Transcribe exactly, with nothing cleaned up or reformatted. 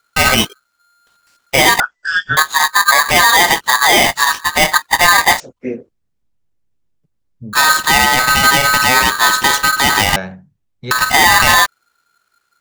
ये